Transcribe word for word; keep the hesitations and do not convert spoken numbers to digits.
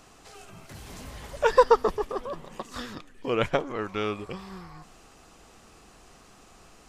Whatever, dude.